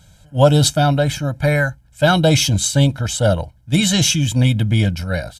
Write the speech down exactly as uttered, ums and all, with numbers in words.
What is foundation repair? Foundations sink or settle. These issues need to be addressed.